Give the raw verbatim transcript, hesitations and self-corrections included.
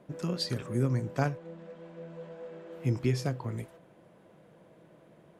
y el ruido mental empieza a conectar